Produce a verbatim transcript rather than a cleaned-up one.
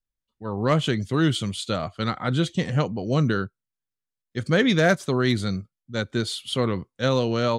we're rushing through some stuff. And I, I just can't help but wonder if maybe that's the reason that this sort of LOL